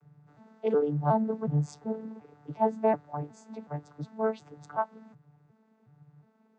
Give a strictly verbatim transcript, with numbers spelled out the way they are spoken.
Italy won the wooden spoon because their points difference was worse than Scotland.